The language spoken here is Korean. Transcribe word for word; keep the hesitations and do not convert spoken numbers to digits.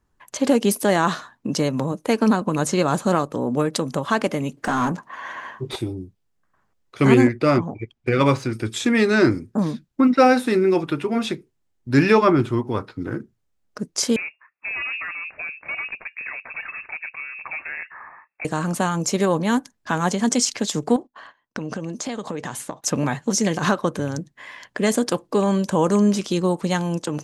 체력이 있어야 이제 뭐 퇴근하거나 집에 와서라도 뭘 좀 더 하게 되니까 그치. 그러면 나는, 일단 어, 내가 봤을 때 취미는 응, 혼자 할 수 있는 것부터 조금씩 늘려가면 좋을 것 같은데. 그치. 내가 항상 집에 오면 강아지 산책시켜주고, 그럼, 그러면 책을 거의 다 써. 정말. 소진을 다 하거든. 그래서 조금 덜 움직이고 그냥 좀